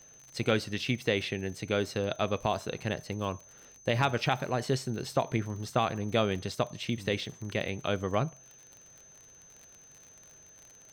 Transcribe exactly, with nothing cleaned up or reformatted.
to go to the tube station and to go to other parts that are connecting on. They have a traffic light system that stop people from starting and going to stop the tube station from getting overrun.